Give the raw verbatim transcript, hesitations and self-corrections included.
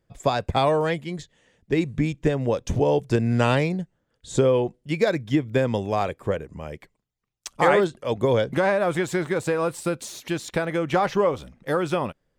five power rankings. They beat them, what, twelve to nine? So you got to give them a lot of credit, Mike. All right. Oh, go ahead. Go ahead. I was going to say, let's let's just kind of go Josh Rosen, Arizona.